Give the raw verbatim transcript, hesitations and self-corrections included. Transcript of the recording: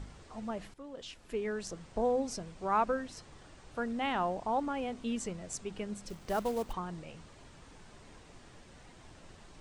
all my foolish fears of bulls and robbers, for now all my uneasiness begins to double upon me.